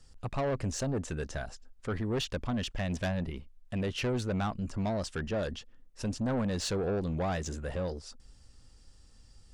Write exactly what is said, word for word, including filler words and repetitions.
Apollo consented to the test, for he wished to punish Pan's vanity, and they chose the mountain Tmolus for judge, since no one is so old and wise as the hills.